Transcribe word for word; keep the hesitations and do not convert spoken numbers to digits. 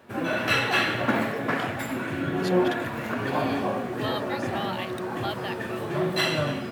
Well, first of all, I love that quote.